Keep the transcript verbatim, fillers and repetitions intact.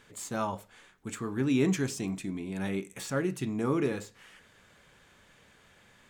itself, which were really interesting to me. And I started to notice